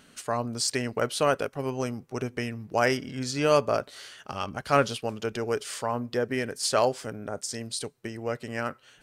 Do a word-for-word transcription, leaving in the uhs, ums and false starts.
from the Steam website, that probably would have been way easier, but um, I kind of just wanted to do it from Debian itself, and that seems to be working out